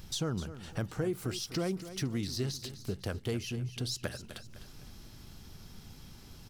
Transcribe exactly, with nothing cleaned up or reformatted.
discernment, and pray for strength to resist the temptation to spend.